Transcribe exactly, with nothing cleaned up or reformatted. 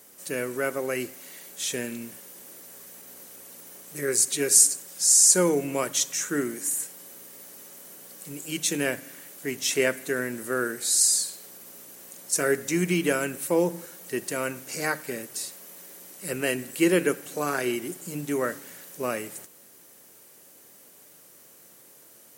uh, revelation, there's just so much truth in each and every chapter and verse. It's our duty to unfold it, to unpack it, and then get it applied into our life.